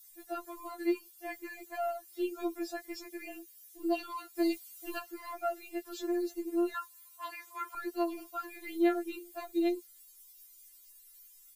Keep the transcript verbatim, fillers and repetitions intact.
Está por Madrid, ya que de cada cinco empresas que se crean, una nueva T, en la ciudad de Madrid, esto se le distribuirá al esfuerzo de todo el padre de Yabin también.